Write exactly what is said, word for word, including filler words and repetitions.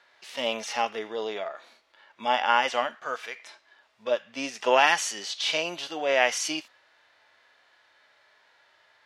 things how they really are. My eyes aren't perfect, but these glasses change the way I see.